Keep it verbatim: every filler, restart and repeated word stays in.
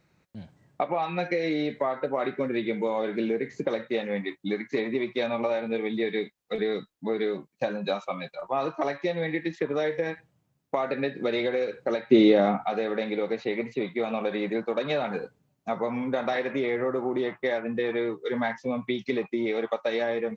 അപ്പൊ അന്നൊക്കെ ഈ പാട്ട് പാടിക്കൊണ്ടിരിക്കുമ്പോൾ അവർക്ക് ലിറിക്സ് കളക്ട് ചെയ്യാൻ വേണ്ടിയിട്ട് ലിറിക്സ് എഴുതി വെക്കുക എന്നുള്ളതായിരുന്നു ഒരു വലിയൊരു ഒരു ഒരു ചലഞ്ച് ആ സമയത്ത്. അപ്പൊ അത് കളക്ട് ചെയ്യാൻ വേണ്ടിയിട്ട് ചെറുതായിട്ട് പാട്ടിന്റെ വരികൾ കളക്ട് ചെയ്യുക, അത് എവിടെയെങ്കിലും ഒക്കെ ശേഖരിച്ച് വെക്കുക എന്നുള്ള രീതിയിൽ തുടങ്ങിയതാണിത്. അപ്പം രണ്ടായിരത്തി ഏഴോട് കൂടിയൊക്കെ അതിന്റെ ഒരു ഒരു മാക്സിമം പീക്കിലെത്തി ഒരു പത്തയ്യായിരം